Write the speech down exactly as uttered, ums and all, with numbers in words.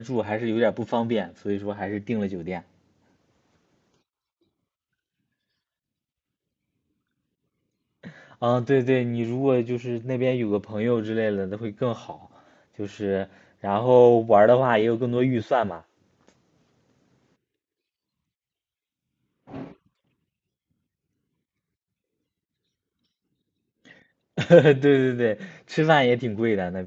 住还是有点不方便，所以说还是订了酒店。嗯，对对，你如果就是那边有个朋友之类的，那会更好。就是然后玩儿的话也有更多预算嘛。对对对，吃饭也挺贵的那